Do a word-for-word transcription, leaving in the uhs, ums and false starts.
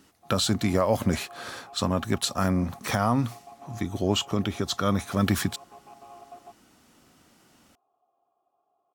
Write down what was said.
Das sind die ja auch nicht, sondern da gibt es einen Kern. Wie groß könnte ich jetzt gar nicht quantifizieren.